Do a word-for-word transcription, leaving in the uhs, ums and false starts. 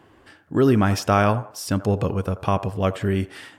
Really my style, simple but with a pop of luxury.